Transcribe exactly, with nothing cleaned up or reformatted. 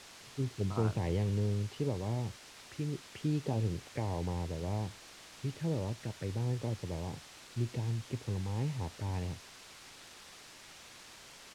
คือผมสงสัยอ่าอย่างหนึ่งที่แบบว่าพี่พี่กล่าวถึงกล่าวมาแบบว่าเฮ้ยถ้าแบบว่ากลับไปบ้านก็อาจจะแบบว่ามีการเก็บผลไม้หาปลาเนี่ย